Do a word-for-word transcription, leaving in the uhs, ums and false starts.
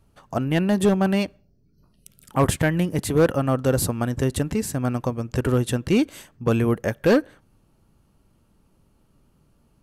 अन्य जो माने आउटस्टैंडिंग अचीवर अवार्ड द्वारा सम्मानित होती से मध्य रही बॉलीवुड एक्टर